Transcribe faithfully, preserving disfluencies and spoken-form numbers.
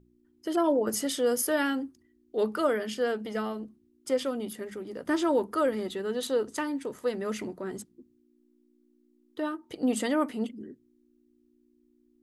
就像我其实虽然我个人是比较接受女权主义的，但是我个人也觉得就是家庭主妇也没有什么关系。对啊，平女权就是平权。